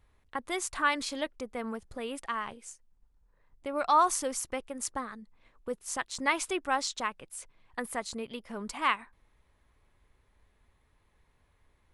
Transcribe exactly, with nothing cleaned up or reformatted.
At this time she looked at them with pleased eyes. They were all so spick and span, with such nicely brushed jackets and such neatly combed hair.